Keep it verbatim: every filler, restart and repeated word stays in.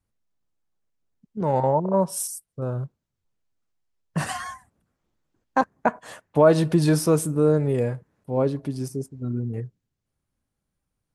Nossa. Pode pedir sua cidadania. Pode pedir sua cidadania.